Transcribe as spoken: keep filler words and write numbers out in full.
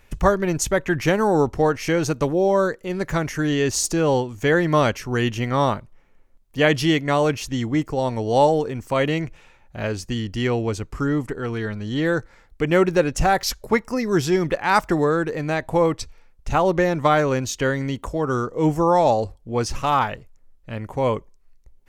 Department Inspector General report shows that the war in the country is still very much raging on. The I G acknowledged the week-long lull in fighting as the deal was approved earlier in the year, but noted that attacks quickly resumed afterward and that, quote, Taliban violence during the quarter overall was high, end quote.